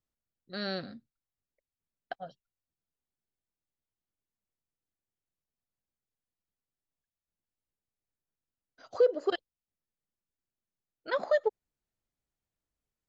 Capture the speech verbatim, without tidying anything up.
嗯，会不会？那会不